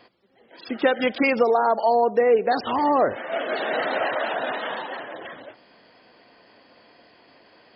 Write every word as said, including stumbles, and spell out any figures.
She kept your kids alive all day. That's hard.